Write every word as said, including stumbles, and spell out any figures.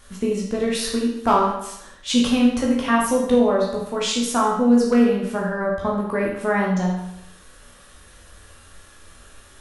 With these bittersweet thoughts, she came to the castle doors before she saw who was waiting for her upon the great veranda.